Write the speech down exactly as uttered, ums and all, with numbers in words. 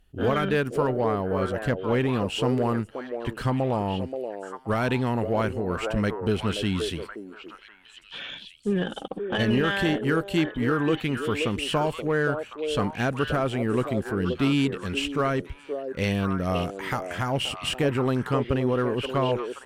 What I did for a while was I kept waiting on someone to come along, riding on a white horse to make business easy. No, and you're keep you're keep you're looking for some software, some advertising. You're looking for Indeed and Stripe and uh, house scheduling company, whatever it was called.